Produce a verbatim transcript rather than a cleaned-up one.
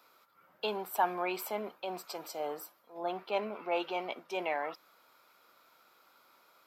In some recent instances, Lincoln-Reagan dinners